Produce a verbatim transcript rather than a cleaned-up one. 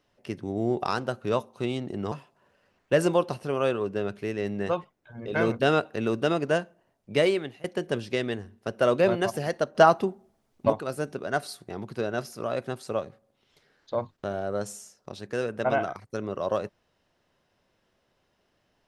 متأكد وعندك يقين انه صح، لازم برضه تحترم الرأي اللي قدامك. ليه؟ لان بالظبط يعني اللي فعلا. قدامك اللي قدامك ده جاي من حتة انت مش جاي منها، فانت لو جاي الله من نفس ينور. الحتة بتاعته صح. ممكن مثلا تبقى نفسه، يعني ممكن تبقى نفس رأيك نفس رأيه. صح. فبس عشان كده دايما انا لا احترم الآراء